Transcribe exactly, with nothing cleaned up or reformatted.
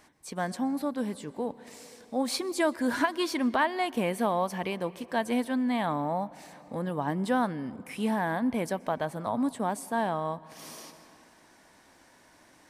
집안 청소도 해주고 어, 심지어 그 하기 싫은 빨래 개서 자리에 넣기까지 해줬네요. 오늘 완전 귀한 대접받아서 너무 좋았어요.